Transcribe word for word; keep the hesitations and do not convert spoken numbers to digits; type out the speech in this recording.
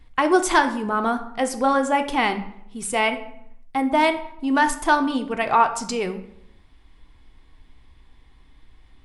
"I will tell you, Mamma, as well as I can," he said. "And then you must tell me what I ought to do."